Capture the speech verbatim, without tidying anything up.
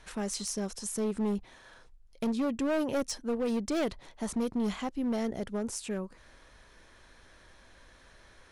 sacrifice yourself to save me, and your doing it the way you did has made me a happy man at one stroke.